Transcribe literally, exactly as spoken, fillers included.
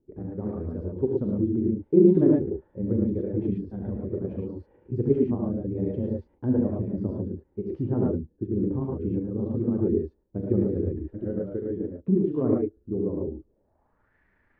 and Guy himself talked to someone who's been instrumental in bringing together patients and healthcare professionals. He's a patient partner in the N H S and a healthcare consultant. It's Keith Allen, who's been a part of G for the last twenty-five years. Thanks for joining us today. Can you describe your role?